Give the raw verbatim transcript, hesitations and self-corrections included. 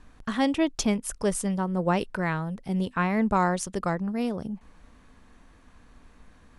A hundred tints glistened on the white ground and the iron bars of the garden railing.